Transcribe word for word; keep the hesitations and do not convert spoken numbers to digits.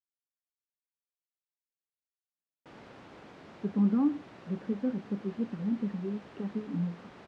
Cependant, le trésor est protégé par l'impérieuse Kari Nova.